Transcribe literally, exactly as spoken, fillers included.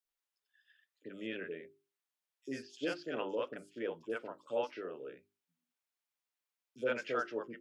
community is just going to look and feel different culturally than a church where people